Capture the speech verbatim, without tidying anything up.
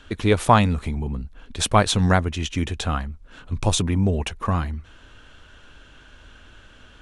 a fine-looking woman, despite some ravages due to time, and possibly more to crime.